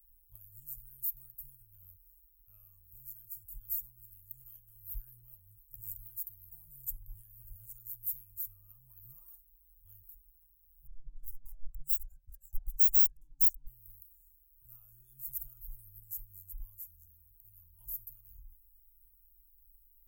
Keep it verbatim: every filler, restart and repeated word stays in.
Like, he's a very smart kid, and uh, um, he's actually the kid of somebody that you and I know very well that went to high school with. Oh, I know you're talking about. Yeah, yeah, okay. that's, that's what I'm saying. So, and I'm like, huh? Like, what are we doing that you want to say? That's the same school, but nah, it, it's just kind of funny reading some of these responses, and, you know, also kind of